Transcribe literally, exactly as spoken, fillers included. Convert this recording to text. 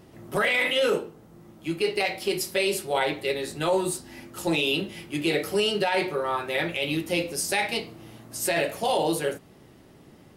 Brand new. You get that kid's face wiped and his nose clean, you get a clean diaper on them, and you take the second set of clothes, or